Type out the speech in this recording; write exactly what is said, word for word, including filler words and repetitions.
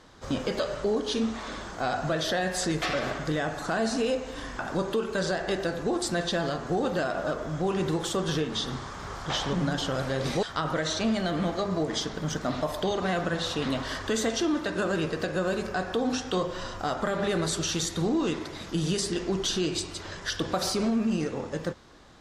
Это очень большая цифра для Абхазии. Вот только за этот год, с начала года, более двухсот женщин пришло в нашу АДС. А обращений намного больше, потому что там повторное обращение. То есть о чем это говорит? Это говорит о том, что а, проблема существует, и если учесть, что по всему миру это